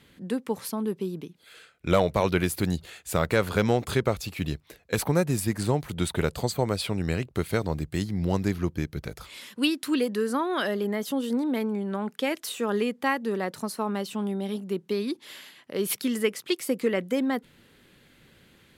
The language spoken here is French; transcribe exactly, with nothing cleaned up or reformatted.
deux pour cent de P I B. Là, on parle de l'Estonie. C'est un cas vraiment très particulier. Est-ce qu'on a des exemples de ce que la transformation numérique peut faire dans des pays moins développés, peut-être ? Oui, tous les deux ans, les Nations Unies mènent une enquête sur l'état de la transformation numérique des pays. Et ce qu'ils expliquent, c'est que la dématérialisation